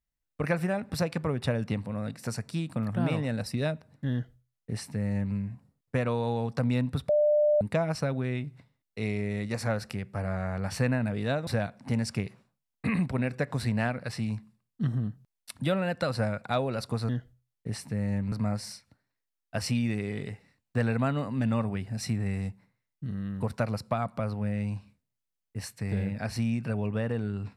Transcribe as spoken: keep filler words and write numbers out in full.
Porque al final, pues hay que aprovechar el tiempo, ¿no? De que estás aquí con la claro. familia, en la ciudad. Mm. Este... Pero también, pues, en casa, güey. Eh, ya sabes que para la cena de Navidad, o sea, tienes que ponerte a cocinar así. Uh-huh. Yo, la neta, o sea, hago las cosas uh-huh. este, más así de... Del hermano menor, güey. Así de uh-huh. cortar las papas, güey. Este, sí. Así revolver el...